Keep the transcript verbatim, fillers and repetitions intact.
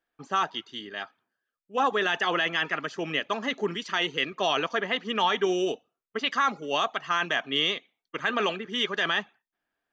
ซ่ากี่ทีแล้วว่าเวลาจะเอารายงานการประชุมเนี่ยต้องให้คุณวิชัยเห็นก่อนแล้วค่อยไปให้พี่น้อยดูไม่ใช่ข้ามหัวประธานแบบนี้สุดท้ายมาลงที่พี่เข้าใจไหม